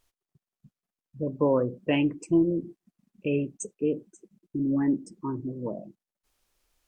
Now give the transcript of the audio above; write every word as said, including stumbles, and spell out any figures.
The boy thanked him, ate it, and went on his way.